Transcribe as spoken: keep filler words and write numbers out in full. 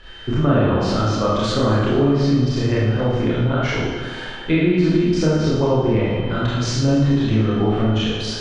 With males, as above described, always seems to him healthy and natural. It leaves a deep sense of well-being and has cemented durable friendships.